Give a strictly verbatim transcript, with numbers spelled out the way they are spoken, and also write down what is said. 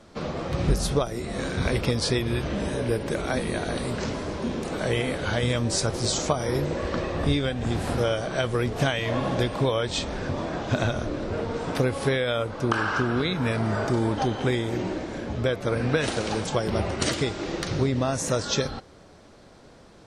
That's why I can say that, that I, I, I am satisfied, even if uh, every time the coach uh, prefer to, to win and to, to play better and better. That's why, but okay, we must accept.